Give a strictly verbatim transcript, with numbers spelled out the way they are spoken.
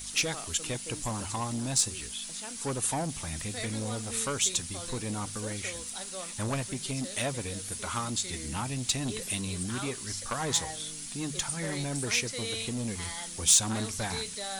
Check was kept upon Hahn messages, for the foam plant had been one of the first to be put in operation, and when it became evident that the Hahns did not intend any immediate reprisals, the entire membership of the community was summoned back,